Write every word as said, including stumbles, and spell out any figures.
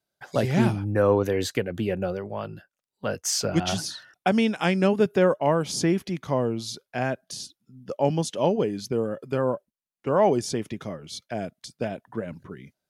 Like, yeah. you know, there's going to be another one. Let's, uh, which is, I mean, I know that there are safety cars at the, almost always there are, there are, there are always safety cars at that Grand Prix.